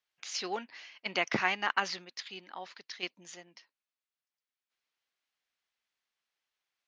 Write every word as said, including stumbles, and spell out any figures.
Aktion, in der keine Asymmetrien aufgetreten sind.